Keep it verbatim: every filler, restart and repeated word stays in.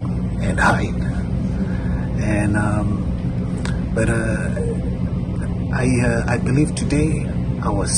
and height. And um, but uh, I uh, I believe today I was